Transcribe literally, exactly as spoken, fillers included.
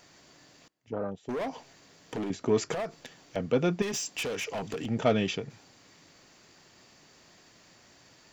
Jalan Surau, Police Coast Guard, and Baptist Church of the Incarnation.